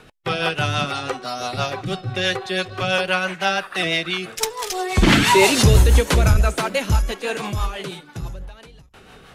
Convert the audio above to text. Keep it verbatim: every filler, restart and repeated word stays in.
ਪਰਾਂਦਾ ਗੁੱਤ ਚ ਪਰਾਂਦਾ ਤੇਰੀ ਤੇਰੀ ਗੁੱਤ ਚ ਪਰਾਂਦਾ ਸਾਡੇ ਹੱਥ ਚ ਰੁਮਾਲ ਨੀ।